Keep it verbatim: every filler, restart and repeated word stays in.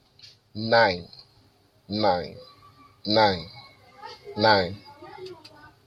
nine, nine, nine, nine.